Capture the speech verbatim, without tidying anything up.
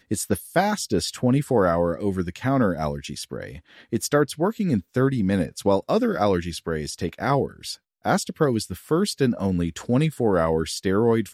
It's the fastest twenty-four hour over-the-counter allergy spray. It starts working in thirty minutes, while other allergy sprays take hours. Astepro is the first and only twenty-four hour steroid